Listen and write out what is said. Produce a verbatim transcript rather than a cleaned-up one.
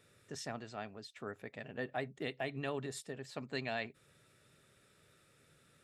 the sound design was terrific in it. I I, I noticed that it's something I